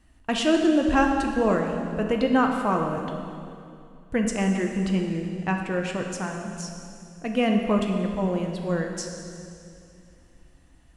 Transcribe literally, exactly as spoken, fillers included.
I showed them the path to glory, but they did not follow it. Prince Andrew continued, after a short silence, again quoting Napoleon's words.